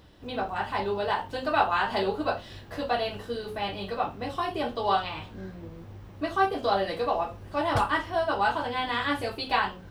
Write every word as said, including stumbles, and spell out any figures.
มีแบบว่าถ่ายรูปไว้แหละซึ่งก็แบบว่าถ่ายรูปคือแบบคือประเด็นคือแฟนเองก็แบบไม่ค่อยเตรียมตัวไงไม่ค่อยเตรียมตัวเลยเลยก็บอกว่าก็ถามว่าอ่ะเธอแบบว่าขอแต่งงานนะอ่ะเซลฟี่กัน